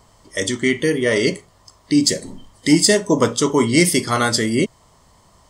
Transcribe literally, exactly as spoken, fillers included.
educator या एक teacher teacher को बच्चों को ये सिखाना चाहिए